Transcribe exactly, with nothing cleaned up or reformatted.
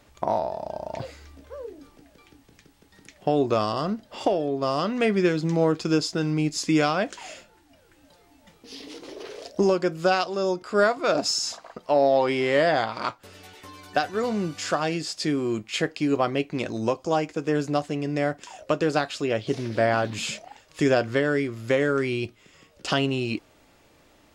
Aww. Hold on. Hold on. Maybe there's more to this than meets the eye. Look at that little crevice. Oh yeah. That room tries to trick you by making it look like that there's nothing in there, but there's actually a hidden badge through that very, very tiny